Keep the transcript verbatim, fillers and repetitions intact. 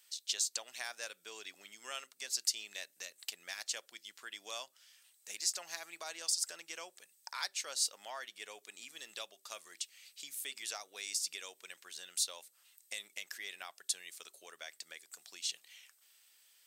just don't have that ability. When you run up against a team that, that can match up with you pretty well, they just don't have anybody else that's going to get open. I trust Amari to get open. Even in double coverage, he figures out ways to get open and present himself and, and create an opportunity for the quarterback to make a completion.